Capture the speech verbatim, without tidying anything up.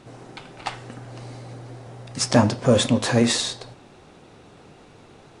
It's down to personal taste.